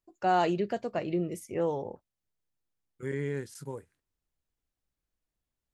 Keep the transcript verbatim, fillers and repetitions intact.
とかイルカとかいるんですよ。ええー、すごい。